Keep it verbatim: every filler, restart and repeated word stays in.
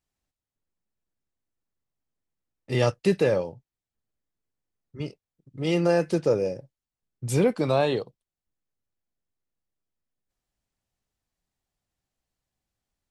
え、やってたよ。み、みんなやってたで。ずるくないよ。